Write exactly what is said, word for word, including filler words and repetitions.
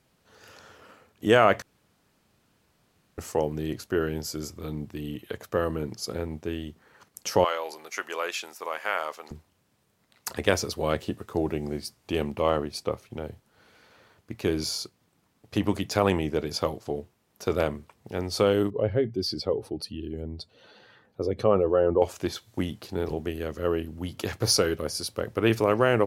Yeah, I from the experiences and the experiments and the trials and the tribulations that I have, and I guess that's why I keep recording these D M diary stuff, you know, because people keep telling me that it's helpful to them, and so I hope this is helpful to you. And as I kind of round off this week, and it'll be a very weak episode, I suspect, but if I round off